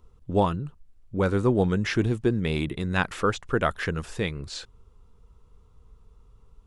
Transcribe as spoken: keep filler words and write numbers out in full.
one. Whether the woman should have been made in that first production of things.